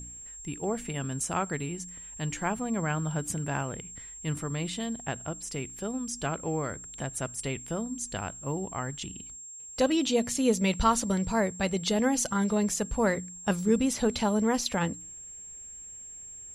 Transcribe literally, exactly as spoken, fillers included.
the Orpheum in Saugerties, and traveling around the Hudson Valley. Information at upstate films dot org. That's upstate films dot org. W G X C is made possible in part by the generous ongoing support of Ruby's Hotel and Restaurant.